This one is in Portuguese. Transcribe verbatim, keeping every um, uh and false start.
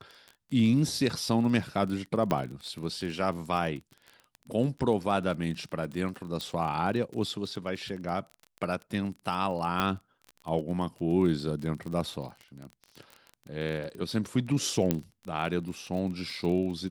e inserção no mercado de trabalho. Se você já vai comprovadamente para dentro da sua área ou se você vai chegar para tentar lá alguma coisa dentro da sorte, né? É, eu sempre fui do som, da área do som, de shows e